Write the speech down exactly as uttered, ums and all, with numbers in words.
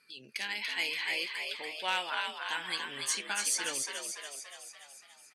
沿街係喺土瓜灣，但係唔知巴士路線。